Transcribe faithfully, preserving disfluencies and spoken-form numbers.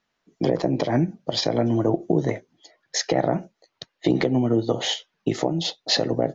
Dreta entrant, parcel·la número u D; esquerra, finca número dos i fons, cel obert